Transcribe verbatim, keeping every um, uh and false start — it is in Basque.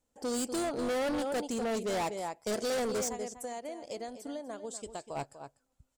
ditu neonikotinoideak, erleen desagertzearen erantzule nagusietakoak.